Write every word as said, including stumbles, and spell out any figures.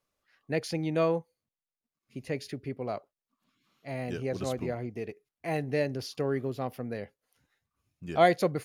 Next thing you know, he takes two people out, and yeah, he has no idea how he did it. And then the story goes on from there. Yeah. All right, so before